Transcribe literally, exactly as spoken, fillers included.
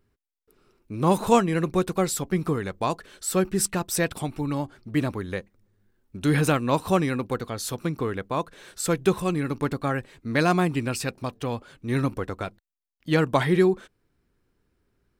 নশ নিৰানব্বৈ টকাৰ শ্বপিং কৰিলে পাওক ছয় পিচ কাপ ছেট সম্পূৰ্ণ বিনামূল্যে। দুই হাজাৰ নশ নিৰানব্বৈ টকাৰ শ্বপিং কৰিলে পাওক চৈধ্যশ নিৰানব্বৈ টকাৰ মেলামাইন ডিনাৰ ছেট মাত্ৰ নিৰানব্বৈ টকাত। ইয়াৰ বাহিৰেও